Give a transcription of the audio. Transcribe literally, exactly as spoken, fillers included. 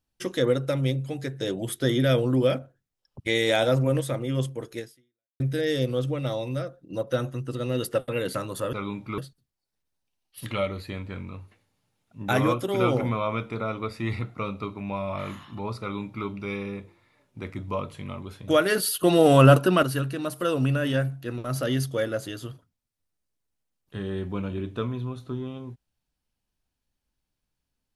mucho que ver también con que te guste ir a un lugar, que hagas buenos amigos, porque si la gente no es buena onda, no te dan tantas ganas de estar regresando, ¿sabes? ¿Algún club? Claro, sí, entiendo. Hay Yo creo que me otro, va a meter algo así pronto, como a, voy a buscar algún club de, de kickboxing o algo así. ¿cuál es como el arte marcial que más predomina allá? ¿Que más hay escuelas y eso? Eh, bueno, yo ahorita mismo estoy en